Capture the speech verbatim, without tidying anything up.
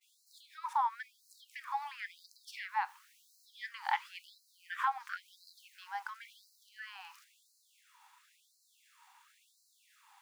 ห้องซ้อมมันเป็นห้องเรียนใช้แบบหนึ่งอาทิตย์แล้วถ้ามึงจะอาทิตย์นี้มันก็ไม่ได้เลย